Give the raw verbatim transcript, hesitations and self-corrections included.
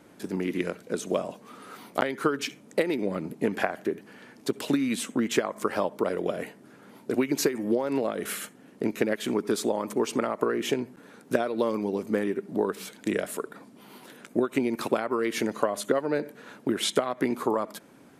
to the media as well. I encourage anyone impacted to please reach out for help right away. If we can save one life in connection with this law enforcement operation, that alone will have made it worth the effort. Working in collaboration across government, we are stopping corrupt